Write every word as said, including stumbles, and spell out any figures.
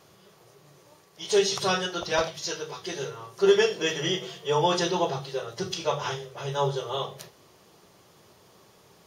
이천십사 년도 대학 입시제도 바뀌잖아. 그러면 너희들이 영어 제도가 바뀌잖아. 듣기가 많이, 많이 나오잖아.